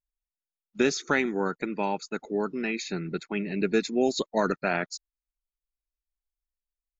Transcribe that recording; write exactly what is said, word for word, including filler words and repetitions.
This framework involves the coordination between individuals, artifacts,